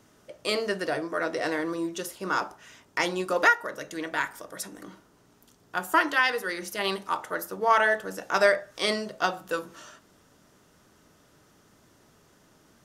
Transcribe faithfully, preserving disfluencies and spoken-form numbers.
end of the diving board on the other end when you just came up, and you go backwards, like doing a backflip or something. A front dive is where you're standing up towards the water, towards the other end of the